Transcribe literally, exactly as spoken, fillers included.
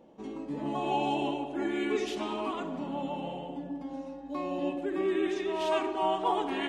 Oh, plus charmant, oh, plus charmant des